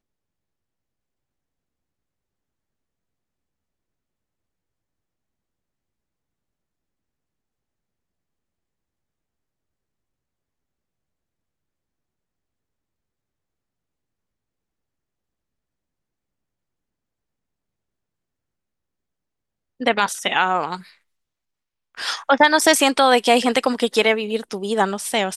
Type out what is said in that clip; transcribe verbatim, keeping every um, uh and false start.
Demasiado. O sea, no sé, siento de que hay gente como que quiere vivir tu vida, no sé.